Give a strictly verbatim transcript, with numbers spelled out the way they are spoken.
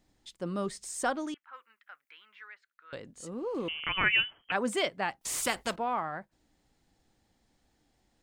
the most subtly potent of dangerous goods. Ooh. That was it. That set the bar.